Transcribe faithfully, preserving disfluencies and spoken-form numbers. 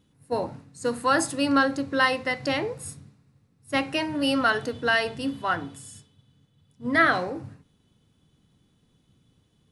four. So first we multiply the tens, second we multiply the ones. Now